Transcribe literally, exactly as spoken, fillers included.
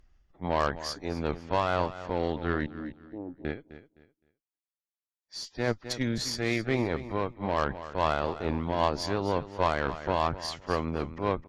Marks in the file folder. Step two. Saving a bookmark file in Mozilla Firefox from the book